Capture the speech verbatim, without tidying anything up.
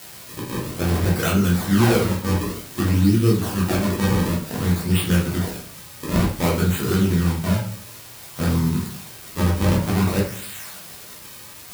Een grande cultura, periodo de conhecimento para a